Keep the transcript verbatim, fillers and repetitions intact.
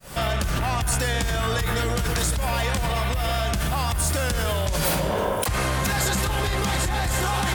I'm still ignorant despite all I've learned. I'm still. There's a storm in my chest.